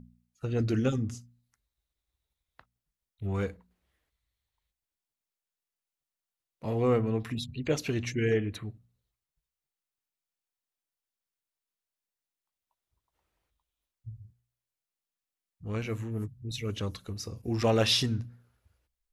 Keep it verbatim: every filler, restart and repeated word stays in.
Ça vient de l'Inde. Ouais. En vrai, ouais, moi non plus. Ils sont hyper spirituels et tout. Ouais, j'avoue, moi non plus, j'aurais dit un truc comme ça. Ou genre la Chine.